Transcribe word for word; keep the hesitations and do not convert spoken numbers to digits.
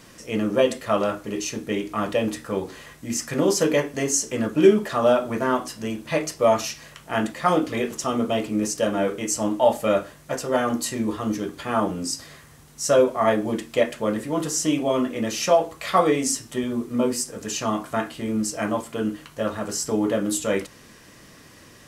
in a red colour, but it should be identical. You can also get this in a blue colour without the pet brush, and currently at the time of making this demo it's on offer at around two hundred pounds. So I would get one. If you want to see one in a shop, Currys do most of the Shark vacuums, and often they'll have a store demonstrator.